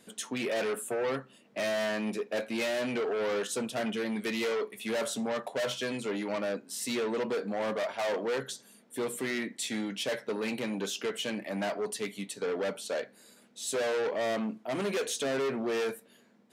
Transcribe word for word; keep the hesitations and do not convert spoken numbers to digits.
tweet at her for. And at the end or sometime during the video, if you have some more questions or you want to see a little bit more about how it works, feel free to check the link in the description, and that will take you to their website. So um, I'm going to get started with